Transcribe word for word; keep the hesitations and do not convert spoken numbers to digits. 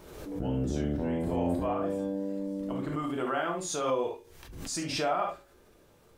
One, two, three, four, five. And we can move it around, so C sharp,